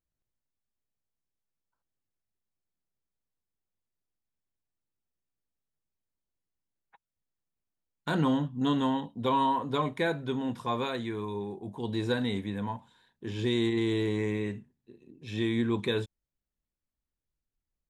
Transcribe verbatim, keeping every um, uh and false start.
Ah non, non, non. Dans, dans le cadre de mon travail au, au cours des années, évidemment, j'ai, j'ai eu l'occasion